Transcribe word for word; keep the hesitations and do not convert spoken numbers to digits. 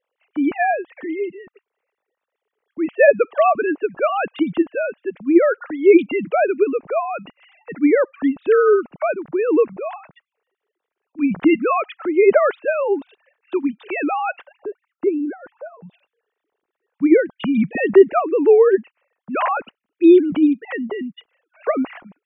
He has created. We said the providence of God teaches us that we are created by the will of God, and we are preserved by the will of God. We did not create ourselves, so we cannot sustain ourselves. We are dependent on the Lord, not independent from Him.